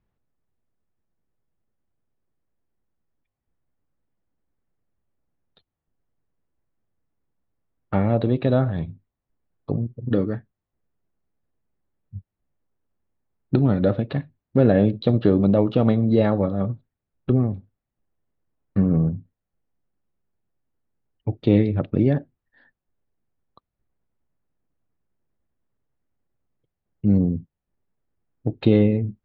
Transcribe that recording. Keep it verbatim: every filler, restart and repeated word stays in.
À tôi biết cái đó này, cũng, cũng được á. Đúng rồi, đỡ phải cắt. Với lại trong trường mình đâu cho mang dao vào đâu, đúng không? Ừ, ok, hợp lý á. Ừ, ok.